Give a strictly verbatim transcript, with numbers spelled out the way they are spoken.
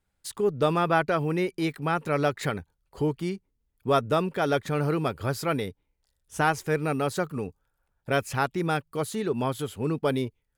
यसको दमाबाट हुने एकमात्र लक्षण खोकी वा दमका लक्षणहरूमा घस्रने, सास फेर्न नसक्नु र छातीमा कसिलो महसुस हुनु पनि